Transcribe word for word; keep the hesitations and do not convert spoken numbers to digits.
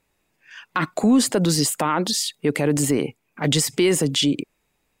à custa dos estados, eu quero dizer, a despesa de